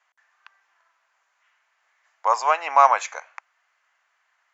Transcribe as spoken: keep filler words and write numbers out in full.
позвони мамочка